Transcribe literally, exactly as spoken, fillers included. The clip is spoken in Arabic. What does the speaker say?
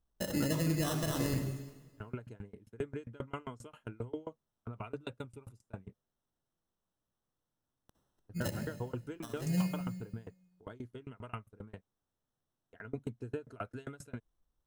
ما ده اللي بيعبر عن ايه؟ انا اقول لك يعني الفريم ريت ده بمعنى صح اللي هو انا بعرض لك كام صوره في الثانيه. فاهم حاجه؟ هو الفيلم ده عباره عن فريمات، واي فيلم عباره عن فريمات. يعني ممكن تطلع تلاقي مثلا